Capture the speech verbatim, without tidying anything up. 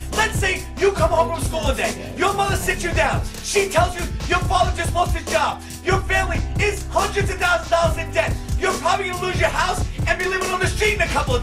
Let's say you come home from school today. Your mother sits you down. She tells you your father just lost his job. Your family is hundreds of thousands of dollars in debt. You're probably gonna lose your house and be living on the street in a couple of